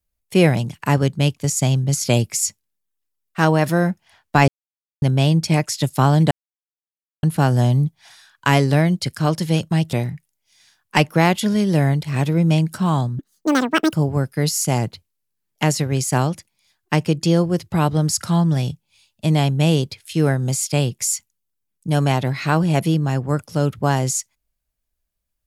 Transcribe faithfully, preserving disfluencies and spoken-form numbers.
fearing I would make the same mistakes. However, by the main text of Falun Dafa Falun, I learned to cultivate my character. I gradually learned how to remain calm, no matter what my co-workers said. As a result, I could deal with problems calmly, and I made fewer mistakes. No matter how heavy my workload was,